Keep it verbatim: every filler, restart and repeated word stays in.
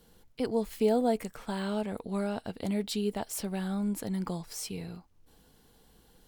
It will feel like a cloud or aura of energy that surrounds and engulfs you.